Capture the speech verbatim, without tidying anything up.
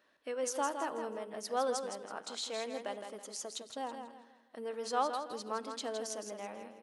It was thought that women as well as men ought to share in the benefits of such a plan, and the result was Monticello Seminary.